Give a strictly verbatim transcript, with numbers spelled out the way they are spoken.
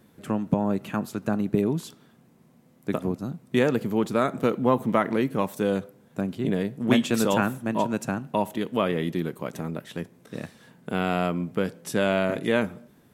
On by Councillor Danny Beals. Looking that, forward to that. Yeah, looking forward to that. But welcome back, Luke, after... Thank you. You know, Mention the tan. Mention off, the tan. After, well, yeah, you do look quite tanned, actually. Yeah. Um, but, uh, yeah,